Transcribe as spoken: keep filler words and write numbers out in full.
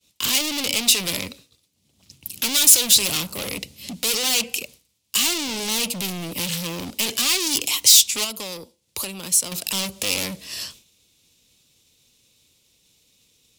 I am an introvert. I'm not socially awkward, but like, I like being at home, and I struggle putting myself out there.